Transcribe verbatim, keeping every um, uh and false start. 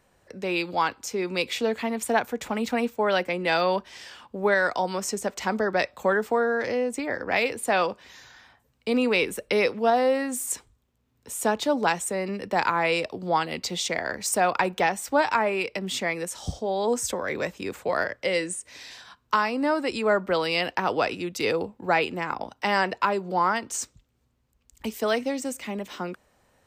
they want to make sure they're kind of set up for twenty twenty-four. Like, I know we're almost to September, but quarter four is here, right? So anyways, it was such a lesson that I wanted to share. So I guess what I am sharing this whole story with you for is I know that you are brilliant at what you do right now. And I want, I feel like there's this kind of hunger